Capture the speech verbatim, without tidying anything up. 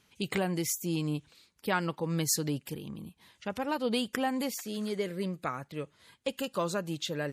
i clandestini che hanno commesso dei crimini. Ci ha parlato dei clandestini e del rimpatrio. E che cosa dice la